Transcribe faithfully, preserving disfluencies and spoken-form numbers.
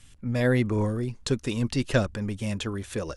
Mary Bory took the empty cup and began to refill it.